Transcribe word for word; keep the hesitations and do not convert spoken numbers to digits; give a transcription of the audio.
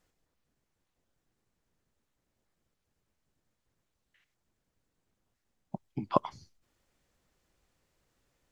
Ou pas.